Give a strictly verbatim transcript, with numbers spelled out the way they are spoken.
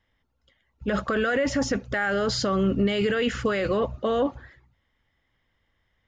Los colores aceptados son negro y fuego o